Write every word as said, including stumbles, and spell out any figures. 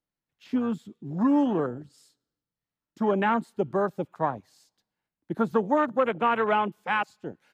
choose rulers to announce the birth of Christ. Because the word would have got around faster.